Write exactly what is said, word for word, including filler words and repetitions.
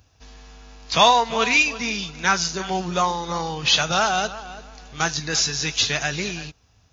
تا مریدی نزد مولانا شود مجلس ذکر علی